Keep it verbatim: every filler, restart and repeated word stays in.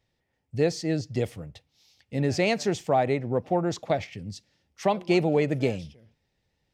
This is different. In his answers Friday to reporters' questions, Trump gave away the game.